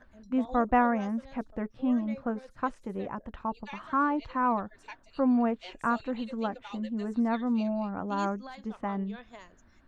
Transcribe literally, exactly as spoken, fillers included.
These barbarians kept their king in close custody at the top of a high tower, from which, after his election, he was never more allowed to descend.